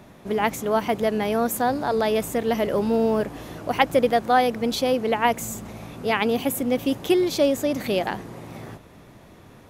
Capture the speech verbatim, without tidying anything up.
بالعكس الواحد لما يوصل الله ييسر له الأمور، وحتى إذا تضايق من شيء بالعكس يعني يحس إن في كل شيء يصير خيره.